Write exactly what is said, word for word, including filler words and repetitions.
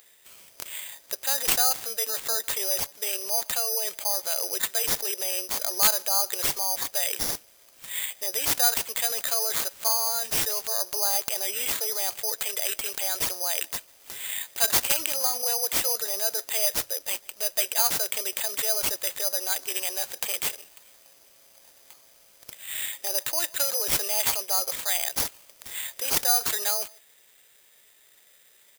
The pug has often been referred to as being molto and parvo, which basically means a lot of dog in a small space. Now these dogs can come in colors of fawn, silver, or black, and are usually around fourteen to eighteen pounds in weight. Pugs can get along well with children and other pets, but they, but they also can become jealous if they feel they're not getting enough attention. Now the toy poodle is the national dog of France. These dogs are known